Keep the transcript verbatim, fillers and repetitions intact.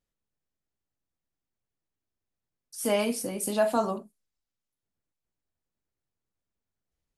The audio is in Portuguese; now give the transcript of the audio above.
Sei, sei, você já falou.